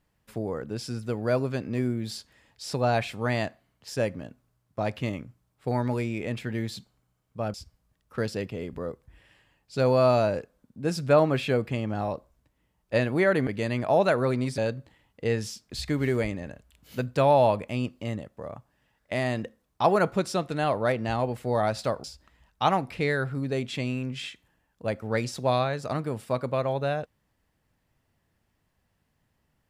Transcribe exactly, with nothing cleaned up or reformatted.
for. This is the relevant news slash rant segment by King, formerly introduced by Chris, aka Broke. So uh, this Velma show came out, and we already in the beginning. All that really needs said is Scooby-Doo ain't in it. The dog ain't in it, bro. And I want to put something out right now before I start. I don't care who they change, like race-wise. I don't give a fuck about all that.